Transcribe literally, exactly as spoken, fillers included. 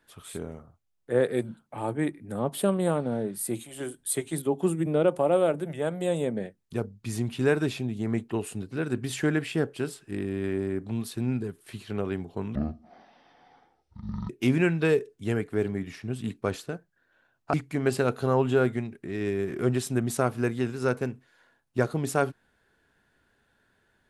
Çok ya. E, e, abi ne yapacağım yani? sekiz yüz sekiz dokuz bin lira para verdim yenmeyen yemeğe. Ya bizimkiler de şimdi yemekli olsun dediler de biz şöyle bir şey yapacağız. Ee, bunu senin de fikrini alayım bu konuda. Evin önünde yemek vermeyi düşünüyoruz ilk başta. İlk gün mesela kına olacağı gün e, öncesinde misafirler gelir. Zaten yakın misafir